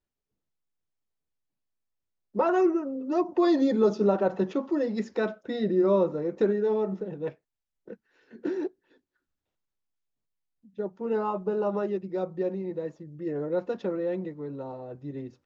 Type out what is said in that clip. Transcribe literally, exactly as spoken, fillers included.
Ma non, non puoi dirlo sulla carta, c'ho pure gli scarpini rosa che te li devo vedere. C'ho pure una bella maglia di Gabbianini da esibire, ma in realtà c'avrei anche quella di Rispo.